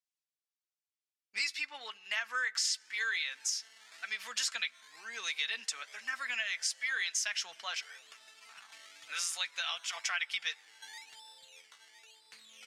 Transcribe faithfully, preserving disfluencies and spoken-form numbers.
These people will never experience, I mean, if we're just going to really get into it, they're never going to experience sexual pleasure. Wow. This is like the, I'll, I'll try to keep it